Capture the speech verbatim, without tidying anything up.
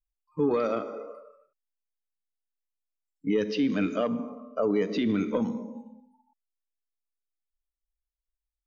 هو يتيم الأب أو يتيم الأم.